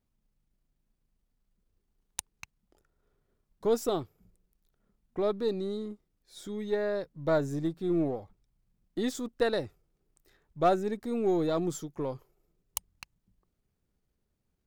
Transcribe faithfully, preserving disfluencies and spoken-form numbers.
Kosan kulɔ beni su yɛ baziliki wɔɔ isu tɛlɛ baziliki wɔɔ yamu su kulɔ.